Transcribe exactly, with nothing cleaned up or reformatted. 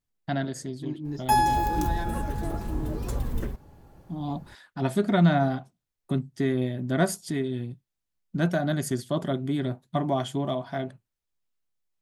اناليسيز والكلام نستنى ده. ربنا يعمل الذكاء الاصطناعي. اه، على فكرة انا كنت درست داتا اناليسيز فترة كبيرة، اربع شهور او حاجة.